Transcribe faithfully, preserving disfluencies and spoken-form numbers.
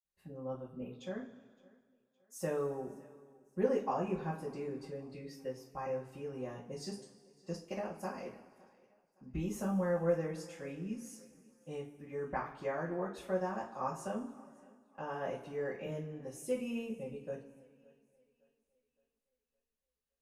and the love of nature. So really all you have to do to induce this biophilia is just, just get outside. Be somewhere where there's trees. If your backyard works for that, awesome. Uh, if you're in the city, maybe go